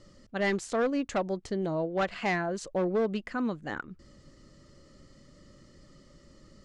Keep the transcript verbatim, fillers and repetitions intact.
but I am sorely troubled to know what has or will become of them.